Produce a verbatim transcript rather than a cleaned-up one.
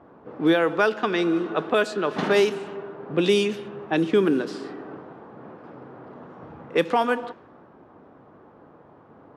We are welcoming a person of faith, belief, and humanness. A prominent